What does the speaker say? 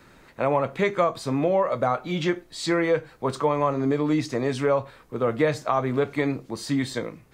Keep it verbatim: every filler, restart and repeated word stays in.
And I want to pick up some more about Egypt, Syria, what's going on in the Middle East and Israel with our guest, Avi Lipkin. We'll see you soon.